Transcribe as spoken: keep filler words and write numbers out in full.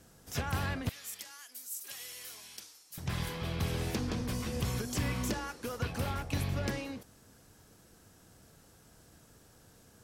Time has gotten stale. The tick-tock of the clock is painful.